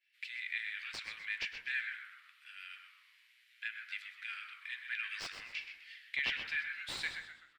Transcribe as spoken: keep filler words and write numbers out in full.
que é razoavelmente bem, uh, bem divulgado em Belo Horizonte, que já tem um certo